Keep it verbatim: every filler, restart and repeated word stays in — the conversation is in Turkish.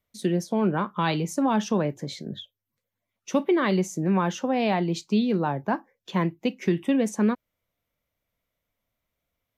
süre sonra ailesi Varşova'ya taşınır. Chopin ailesinin Varşova'ya yerleştiği yıllarda kentte kültür ve sanat